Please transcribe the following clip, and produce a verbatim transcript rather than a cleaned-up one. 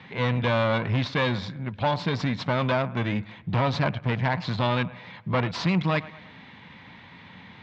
And uh, he says, Paul says he's found out that he does have to pay taxes on it, but it seems like